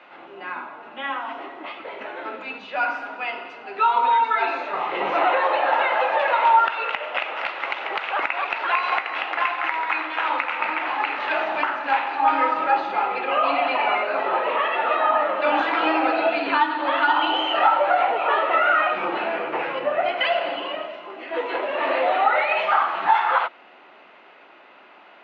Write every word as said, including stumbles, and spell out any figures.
Now. Now. But we just went to the Commoner's restaurant. Commoner's restaurant. We don't need any more of them. Don't you remember the big animal honey? Did they leave?